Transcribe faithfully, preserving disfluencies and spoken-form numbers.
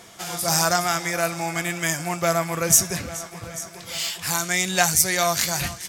و حرم امیرالمومنین مهمون برامون رسیده. همه این لحظه آخر